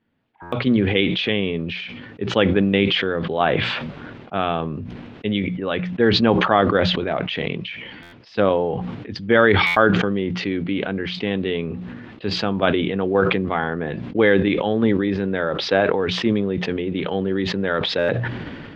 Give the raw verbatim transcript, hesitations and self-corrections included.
how can you hate change? It's like the nature of life. Um, and you like, there's no progress without change. So it's very hard for me to be understanding to somebody in a work environment where the only reason they're upset, or seemingly to me, the only reason they're upset